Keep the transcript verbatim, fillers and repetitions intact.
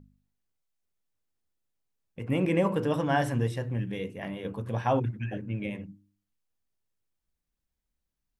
اتنين جنيه، وكنت باخد معايا سندوتشات من البيت، يعني كنت بحوش بقى اتنين جنيه.